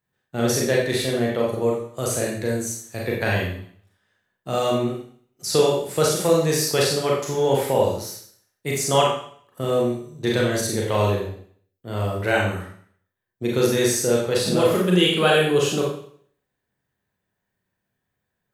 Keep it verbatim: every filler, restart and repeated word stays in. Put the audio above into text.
I'm a syntactician. I talk about a sentence at a time. Um, so, first of all, this question about true or false, it's not um, deterministic at all in uh, grammar, because this uh, question What of would be the equivalent motion of